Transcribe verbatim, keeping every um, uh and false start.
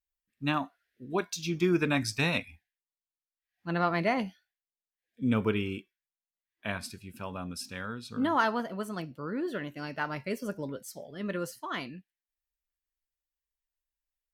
Now, what did you do the next day? What about my day? Nobody asked if you fell down the stairs? Or... No, I wasn't. It wasn't like bruised or anything like that. My face was like a little bit swollen, but it was fine.